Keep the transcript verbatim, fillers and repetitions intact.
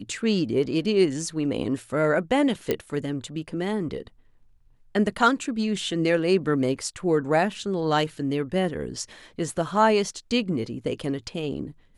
treated, it is, we may infer, a benefit for them to be commanded. And the contribution their labor makes toward rational life in their betters is the highest dignity they can attain,